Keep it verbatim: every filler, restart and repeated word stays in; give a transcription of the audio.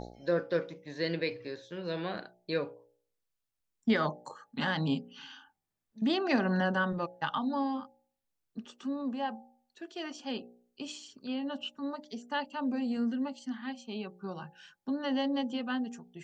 Dört dörtlük düzeni bekliyorsunuz ama yok. Yok. Yani bilmiyorum neden böyle ama tutum ya Türkiye'de şey iş yerine tutunmak isterken böyle yıldırmak için her şeyi yapıyorlar. Bunun nedeni ne diye ben de çok